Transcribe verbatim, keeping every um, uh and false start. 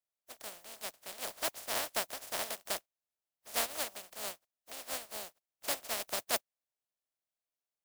thì thường đi gặp với hiệu cấp xã và các xã lân cận. Dáng người bình thường, đi hơi gù, chân trái có tật.